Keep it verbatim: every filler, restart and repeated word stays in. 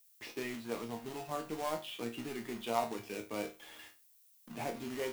stage that was a little hard to watch. Like, he did a good job with it, but how, did you guys